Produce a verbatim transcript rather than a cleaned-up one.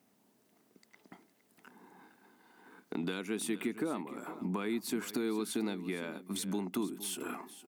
Даже Сёкикама боится, что его сыновья взбунтуются.